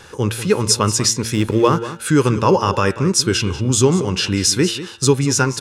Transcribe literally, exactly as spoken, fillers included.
und vierundzwanzigsten Februar führen Bauarbeiten zwischen Husum und Schleswig sowie Sankt